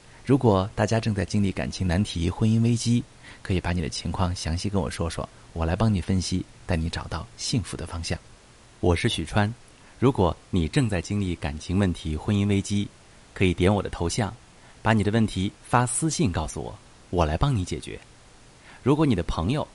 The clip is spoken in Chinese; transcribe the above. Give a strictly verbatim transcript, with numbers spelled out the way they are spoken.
如果大家正在经历感情难题、婚姻危机，可以把你的情况详细跟我说说，我来帮你分析，带你找到幸福的方向。我是许川，如果你正在经历感情问题、婚姻危机，可以点我的头像，把你的问题发私信告诉我，我来帮你解决。如果你的朋友